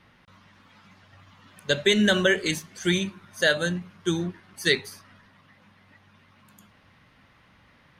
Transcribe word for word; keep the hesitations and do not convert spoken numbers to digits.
The pin number is three seven two six.